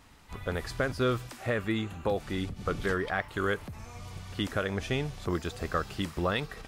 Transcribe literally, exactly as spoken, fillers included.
an expensive, heavy, bulky, but very accurate key cutting machine. So we just take our key blank